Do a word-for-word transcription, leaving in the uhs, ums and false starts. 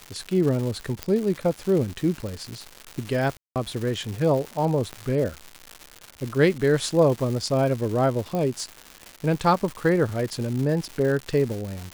The ski run was completely cut through in two places, the gap and Observation Hill almost bare, a great bare slope on the side of Arrival Heights, and on top of Crater Heights an immense bare tableland.